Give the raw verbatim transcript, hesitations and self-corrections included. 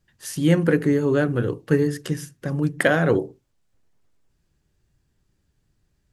Siempre he querido jugármelo, pero es que está muy caro.